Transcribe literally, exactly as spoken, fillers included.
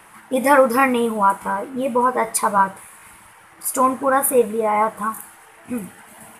इधर उधर नहीं हुआ था, ये बहुत अच्छा बात। स्टोन पूरा सेफली आया था।